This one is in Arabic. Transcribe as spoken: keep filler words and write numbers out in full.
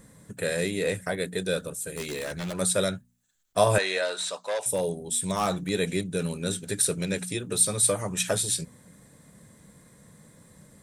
كهي اي حاجه كده ترفيهيه. يعني انا مثلا، اه هي ثقافه وصناعه كبيره جدا والناس بتكسب منها كتير، بس انا الصراحه مش حاسس